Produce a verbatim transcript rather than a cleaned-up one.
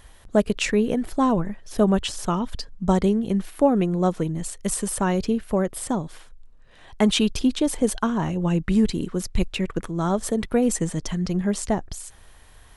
Like a tree in flower, so much soft, budding, informing loveliness is society for itself. And she teaches his eye why beauty was pictured with loves and graces attending her steps.